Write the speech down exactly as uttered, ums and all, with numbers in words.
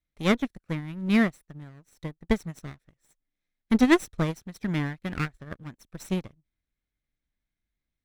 At the edge of the clearing nearest the mills stood the business office, and to this place Mister Merrick and Arthur at once proceeded.